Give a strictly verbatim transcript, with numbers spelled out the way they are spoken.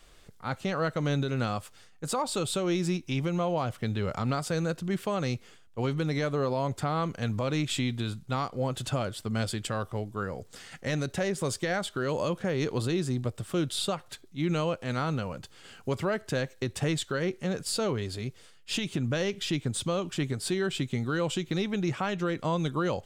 I can't recommend it enough. It's also so easy. Even my wife can do it. I'm not saying that to be funny, but we've been together a long time, and buddy, she does not want to touch the messy charcoal grill. And the tasteless gas grill, okay, it was easy, but the food sucked. You know it, and I know it. With RecTech, it tastes great, and it's so easy. She can bake, she can smoke, she can sear, she can grill, she can even dehydrate on the grill.